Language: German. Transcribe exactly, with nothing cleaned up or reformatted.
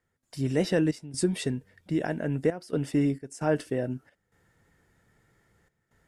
Die lächerlichen Sümmchen, die an Erwerbsunfähige gezahlt werden.